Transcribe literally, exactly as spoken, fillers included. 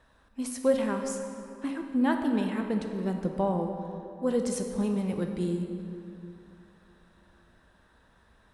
Miss Woodhouse, I hope nothing may happen to prevent the ball. What a disappointment it would be.